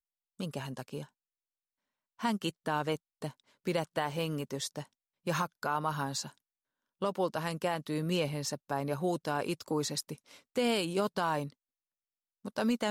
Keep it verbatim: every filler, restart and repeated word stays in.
Minkähän takia? Hän kittaa vettä, pidättää hengitystä ja hakkaa mahansa. Lopulta hän kääntyy miehensä päin ja huutaa itkuisesti, tee jotain. Mutta mitä